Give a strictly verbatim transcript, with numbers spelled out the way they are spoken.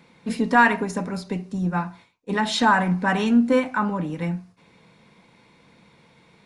rifiutare questa prospettiva e lasciare il parente a morire.